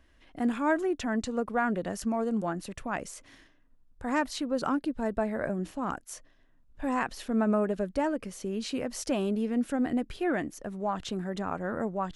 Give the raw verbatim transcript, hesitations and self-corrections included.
and hardly turned to look round at us more than once or twice. Perhaps she was occupied by her own thoughts. Perhaps from a motive of delicacy she abstained even from an appearance of watching her daughter or watching